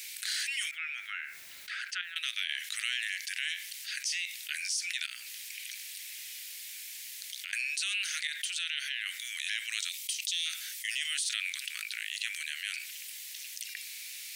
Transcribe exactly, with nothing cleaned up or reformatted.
큰 욕을 먹을, 다 잘려나갈 그럴 일들을 하지 않습니다. 안전하게 투자를 하려고 일부러 저 투자 유니버스라는 것도 만들어요. 이게 뭐냐면